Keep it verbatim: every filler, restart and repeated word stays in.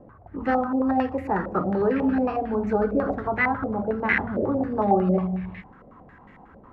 Và hôm nay cái sản phẩm mới hôm nay em muốn giới thiệu cho các bác là một cái mã mũ nồi này.